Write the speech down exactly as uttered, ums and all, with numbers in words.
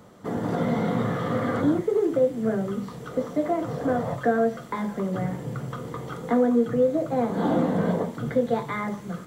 Even in big rooms, the cigarette smoke goes everywhere. And when you breathe it in, you could get asthma.